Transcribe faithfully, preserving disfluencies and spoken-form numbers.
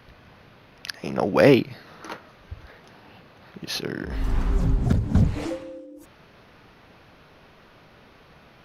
Ain't no way. Yes, sir.